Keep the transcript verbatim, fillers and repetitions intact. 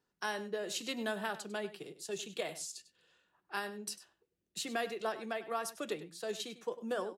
and uh, she didn't know how to make it, so she guessed. And she made it like you make rice pudding. So she put milk